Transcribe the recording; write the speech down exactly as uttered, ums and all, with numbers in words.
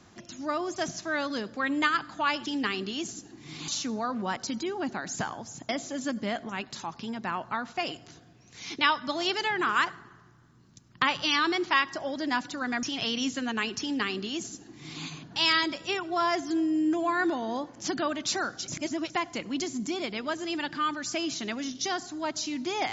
throws us for a loop. We're not quite in the nineties sure what to do with ourselves. This is a bit like talking about our faith. Now, believe it or not, I am, in fact, old enough to remember the nineteen eighties and the nineteen nineties. And it was normal to go to church because it was expected. We just did it. It wasn't even a conversation. It was just what you did.